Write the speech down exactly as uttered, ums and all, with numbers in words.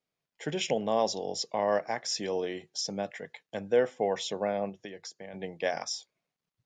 Traditional nozzles are axially symmetric and therefore surround the expanding gas.